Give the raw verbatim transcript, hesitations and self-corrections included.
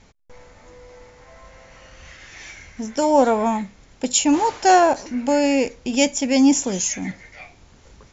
здорово почему то бы я тебя не слышу